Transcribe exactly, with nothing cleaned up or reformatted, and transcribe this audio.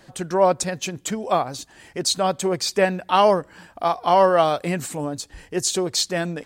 to draw attention to us. It's not to extend our uh, our uh, influence. It's to extend the